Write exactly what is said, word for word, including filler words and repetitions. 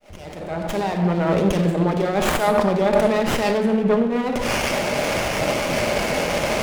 A családban a, inkább ez a magyar szak, magyar tanárság az, ami dominált.